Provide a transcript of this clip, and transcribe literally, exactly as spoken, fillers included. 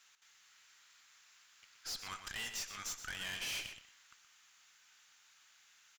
смотреть настоящий